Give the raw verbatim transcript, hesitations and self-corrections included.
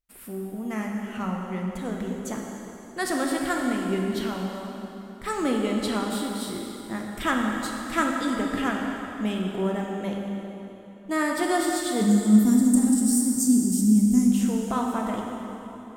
湖南好人特别奖。那什么是抗美援朝呢？抗美援朝是指那抗抗议的抗，美国的美。那这个是指发生在二十世纪五十年代初爆发的